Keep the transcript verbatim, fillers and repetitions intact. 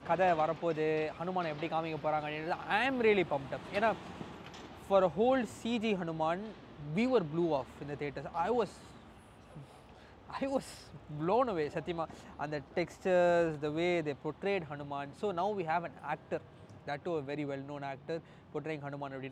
கதை வரப்போகுது, ஹனுமானை எப்படி காமிக்க போகிறாங்க அப்படின்றது ஐ ஆம் ரியலி பம்ப்ட் அப். ஏன்னா for a whole CG Hanuman we were blew off in the theaters. I was I was blown away satyama, and the textures, the way they portrayed Hanuman. So now we have an actor, that too a very well known actor, portraying Hanuman.